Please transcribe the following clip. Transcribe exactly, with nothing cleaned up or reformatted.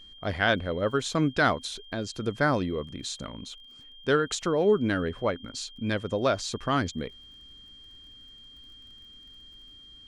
I had, however, some doubts as to the value of these stones. Their extraordinary whiteness nevertheless surprised me.